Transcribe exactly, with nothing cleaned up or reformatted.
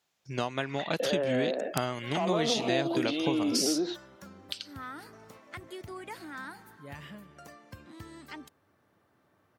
Normalement attribué à un non originaire de la province. Hả? Anh kêu tôi đó hả? Dạ.